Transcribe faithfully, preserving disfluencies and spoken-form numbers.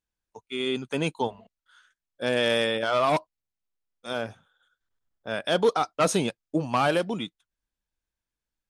porque não tem nem como. É, ela- é, é, é bo- ah, assim, o mar ele é bonito.